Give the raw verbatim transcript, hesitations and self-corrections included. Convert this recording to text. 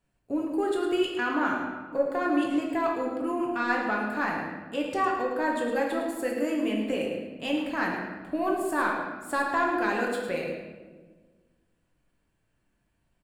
ᱩᱱᱠᱩ ᱡᱩᱫᱤ ᱟᱢᱟᱜ ᱚᱠᱟ ᱢᱤᱫᱞᱮᱠᱟ ᱩᱯᱨᱩᱢ ᱟᱨ ᱵᱟᱝᱠᱷᱟᱱ ᱮᱴᱟᱜ ᱚᱠᱟ ᱡᱳᱜᱟᱡᱳᱜ ᱥᱟᱹᱜᱟᱹᱭ ᱢᱮᱱᱛᱮ, ᱮᱱᱠᱷᱟᱱ ᱯᱷᱳᱱ ᱥᱟᱵ ᱥᱟᱛᱟᱢ ᱜᱟᱞᱚᱪ ᱯᱮ ᱾